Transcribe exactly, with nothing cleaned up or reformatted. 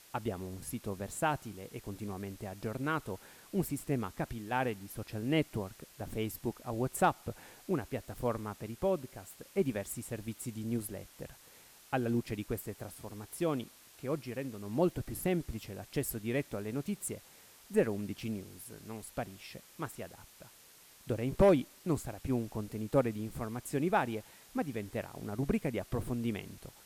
Abbiamo un sito versatile e continuamente aggiornato, un sistema capillare di social network, da Facebook a WhatsApp, una piattaforma per i podcast e diversi servizi di newsletter. Alla luce di queste trasformazioni, che oggi rendono molto più semplice l'accesso diretto alle notizie, zero undici News non sparisce, ma si adatta. D'ora in poi non sarà più un contenitore di informazioni varie, ma diventerà una rubrica di approfondimento,